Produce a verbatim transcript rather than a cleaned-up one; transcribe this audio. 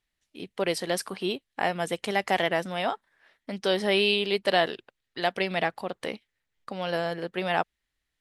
y por eso la escogí, además de que la carrera es nueva. Entonces ahí literal la primera corte, como la, la primera.